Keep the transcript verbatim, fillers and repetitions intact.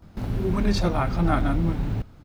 กูไม่ได้ฉลาดขนาดนั้นมึง